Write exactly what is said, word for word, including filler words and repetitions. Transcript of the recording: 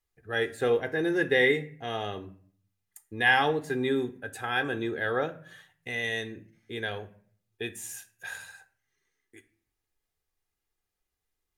right? So at the end of the day, um, now it's a new a time, a new era, and you know, it's